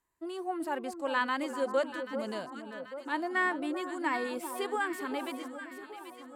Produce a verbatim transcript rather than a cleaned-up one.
नोंनि ह'म सार्भिसखौ लानानै जोबोद दुखु मोनो, मानोना बेनि गुनआ एसेबो आं सान्नाय बायदि नङा।